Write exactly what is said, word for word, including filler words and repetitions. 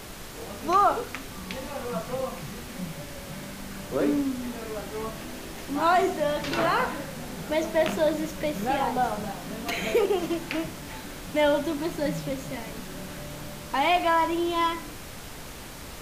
Bu. Oi? Nós aqui, ó. Mais pessoas especiais. Não, não, não. Não, outras pessoas especiais. Aê, galerinha.